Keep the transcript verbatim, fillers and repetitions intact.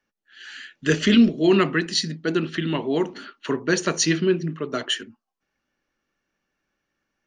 The film won a British Independent Film Award for Best Achievement in Production.